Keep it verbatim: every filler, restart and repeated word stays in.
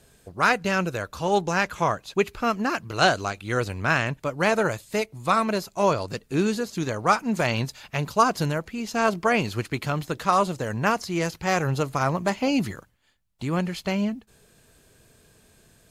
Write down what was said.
right down to their cold black hearts, which pump not blood like yours and mine, but rather a thick, vomitous oil that oozes through their rotten veins and clots in their pea-sized brains, which becomes the cause of their Nazi-esque patterns of violent behavior. Do you understand?